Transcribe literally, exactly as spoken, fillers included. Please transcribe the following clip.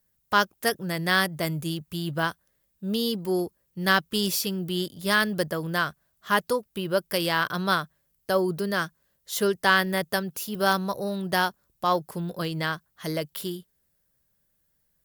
ꯄꯥꯛꯇꯛꯅꯅ ꯗꯟꯗꯤ ꯄꯤꯕ, ꯃꯤꯕꯨ ꯅꯥꯄꯤ ꯁꯤꯡꯕꯤ ꯌꯥꯟꯕꯗꯧꯅ ꯍꯥꯠꯇꯣꯛꯄꯤꯕ ꯀꯌꯥ ꯑꯃ ꯇꯧꯗꯨꯅ ꯁꯨꯜꯇꯥꯟꯅ ꯇꯝꯊꯤꯕ ꯃꯑꯣꯡꯗ ꯄꯥꯎꯈꯨꯝ ꯑꯣꯏꯅ ꯍꯜꯂꯛꯈꯤ꯫